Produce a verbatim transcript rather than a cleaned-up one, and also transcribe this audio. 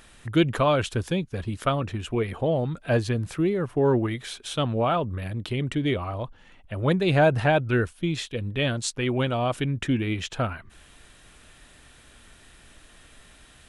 Good cause to think that he found his way home, as in three or four weeks some wild men came to the isle, and when they had had their feast and dance, they went off in two days' time.